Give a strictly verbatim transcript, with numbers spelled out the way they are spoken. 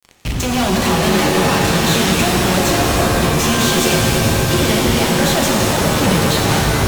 今天我们讨论的这个话题是中国江湖明星事件，艺人两个摄像头意味着什么？